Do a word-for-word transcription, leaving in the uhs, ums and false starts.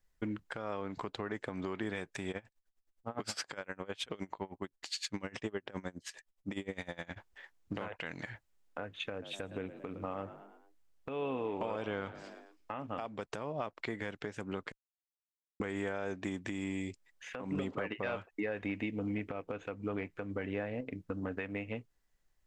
उनका उनको थोड़ी कमजोरी रहती है, हाँ हाँ। उस कारणवश उनको कुछ मल्टीविटामिन दिए हैं डॉक्टर ने। अच्छा अच्छा, बिल्कुल हाँ। तो और हाँ हाँ, आप बताओ, आपके घर पे सब लोग, भैया दीदी, सब मम्मी लोग बढ़िया, पापा? भैया दीदी मम्मी पापा सब लोग एकदम बढ़िया है, एकदम मजे में है।